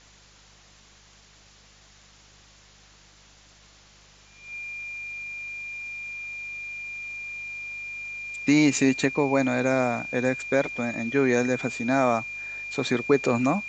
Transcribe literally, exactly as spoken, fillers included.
Sí, sí, Checo, bueno, era, era experto en, en lluvia, a él le fascinaba esos circuitos, ¿no?